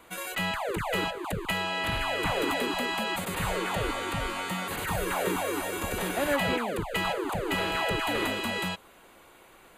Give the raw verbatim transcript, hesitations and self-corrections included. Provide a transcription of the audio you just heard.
Energy!